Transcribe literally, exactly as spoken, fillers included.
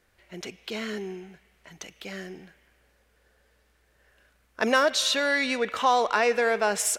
and again and again. I'm not sure you would call either of us